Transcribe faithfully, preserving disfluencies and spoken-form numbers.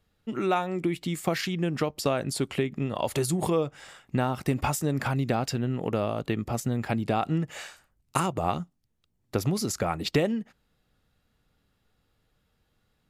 lang durch die verschiedenen Jobseiten zu klicken, auf der Suche nach den passenden Kandidatinnen oder dem passenden Kandidaten. Aber das muss es gar nicht, denn